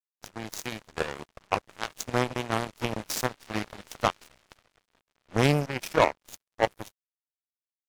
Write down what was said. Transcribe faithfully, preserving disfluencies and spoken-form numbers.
we see today are perhaps mainly nineteenth century construction, mainly shops, offices,